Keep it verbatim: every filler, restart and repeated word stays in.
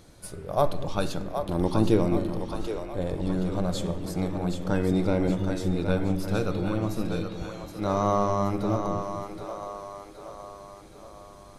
アートと歯医者が何の関係があるのかという話はですね、もういっかいめにかいめの配信でだいぶ伝えたと思いますので、なんとなく